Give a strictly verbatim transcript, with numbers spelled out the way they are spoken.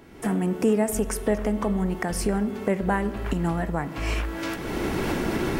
Mentiras y experta en comunicación verbal y no verbal.